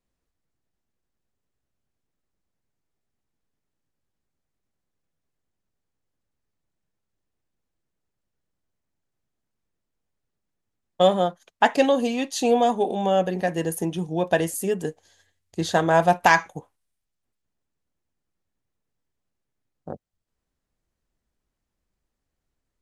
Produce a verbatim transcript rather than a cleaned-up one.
Aham. Aqui no Rio tinha uma, ru- uma brincadeira assim de rua parecida que chamava taco.